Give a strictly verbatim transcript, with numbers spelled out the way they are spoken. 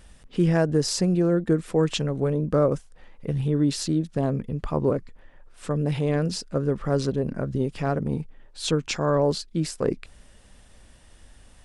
He had the singular good fortune of winning both, and he received them in public from the hands of the president of the Academy, Sir Charles Eastlake.